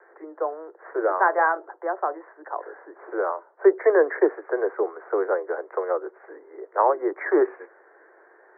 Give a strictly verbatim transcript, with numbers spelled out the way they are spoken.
军中是啊，大家比较少去思考的事情。是啊，所以军人确实真的是我们社会上一个很重要的职业，然后也确实